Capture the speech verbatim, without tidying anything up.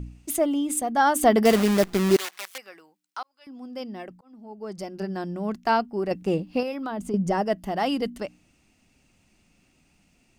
ಪೊಲೀಸಲ್ಲಿ ಸದಾ ಸಡಗರದಿಂದ ತುಂಬಿರೋ ಕೆಫೆಗಳು ಅವುಗಳ್ ಮುಂದೆ ನಡ್ಕೊಂಡ್ ಹೋಗೋ ಜನ್ರನ್ನ ನೋಡ್ತಾ ಕೂರಕ್ಕೆ ಹೇಳ್ಮಾಡ್ಸಿದ್ ಜಾಗದ್ ಥರ ಇರತ್ವೆ.